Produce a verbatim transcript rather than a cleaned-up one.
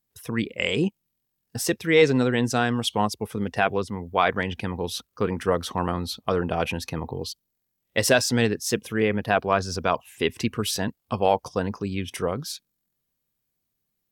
three A. C Y P three A is another enzyme responsible for the metabolism of a wide range of chemicals, including drugs, hormones, other endogenous chemicals. It's estimated that C Y P three A metabolizes about fifty percent of all clinically used drugs.